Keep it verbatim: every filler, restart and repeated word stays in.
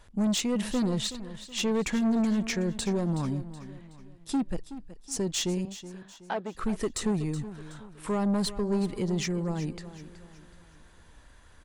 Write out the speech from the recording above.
When she had finished, she returned the miniature to Emily. "Keep it," said she. "I bequeath it to you, for I must believe it is your right."